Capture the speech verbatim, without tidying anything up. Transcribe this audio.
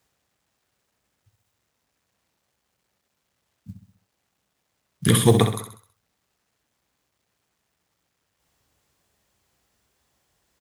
يخضك.